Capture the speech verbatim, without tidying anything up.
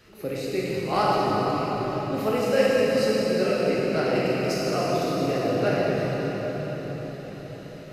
फरिश्ते के हाथ में वो फरिश्ता इतने जिस्म की तरफ देखता है कि किस तरह उसको दिया जाता है।